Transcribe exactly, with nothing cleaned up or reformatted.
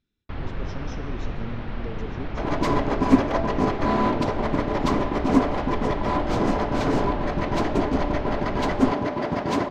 Les persones sol·liciten dels ajuts